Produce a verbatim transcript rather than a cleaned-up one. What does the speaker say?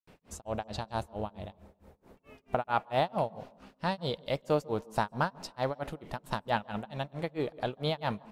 เสาดาชาชาเสาวายปรับแล้วให้เอ็กโซสูตรสามารถใช้วัตถุดิบทั้งสามอย่างได้นั่นก็คืออลูมิเนียม